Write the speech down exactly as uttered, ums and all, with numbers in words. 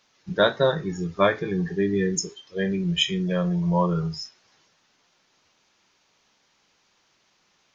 Data is a vital ingredient of training machine learning models.